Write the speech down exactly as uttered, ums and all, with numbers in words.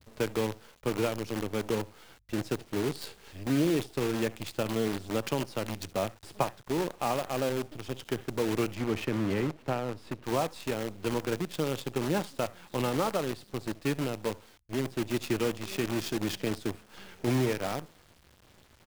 tego programu rządowego pięćset plus. Nie jest to jakaś tam znacząca liczba spadku, ale, ale troszeczkę chyba urodziło się mniej. Ta sytuacja demograficzna naszego miasta, ona nadal jest pozytywna, bo więcej dzieci rodzi się niż mieszkańców umiera.